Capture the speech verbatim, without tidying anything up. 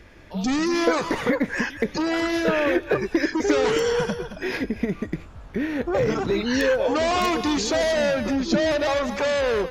Oh. Damn! Damn! So... Hey, no, Deshaun! Deshaun, that was good!